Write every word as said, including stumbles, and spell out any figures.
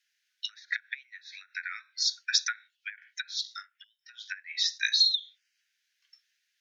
Les capelles laterals estan cobertes amb voltes d'arestes.